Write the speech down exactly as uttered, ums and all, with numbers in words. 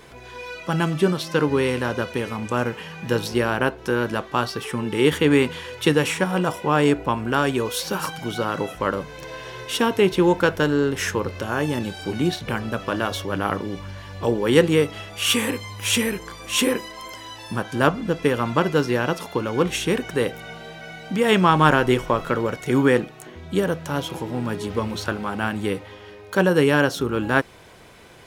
په نمجنو سترګو یې د پیغمبر د زیارت له پاسه شونډې ایښې وې چې د شاه له خوا یې په ملا یو سخت ګزار وخوړه. شاته چې وکتل شرطه یعنی پولیس ډنډه په لاس ولاړ و او ویل یې شرک شرک شرک، مطلب د پیغمبر د زیارت ښکلول شرک دی. بیا یې ماما را دې خوا کړ، ورته وویل یاره تاسو خو هم عجیبه مسلمانان یې، کله د یا رسول الله